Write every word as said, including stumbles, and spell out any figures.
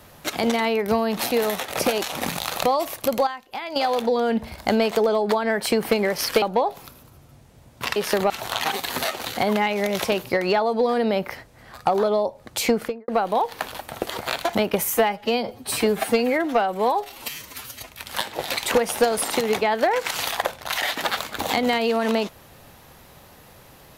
And now you're going to take both the black and yellow balloon and make a little one or two finger spacer bubble. And now you're going to take your yellow balloon and make a little two finger bubble. Make a second two finger bubble. Twist those two together. And now you want to make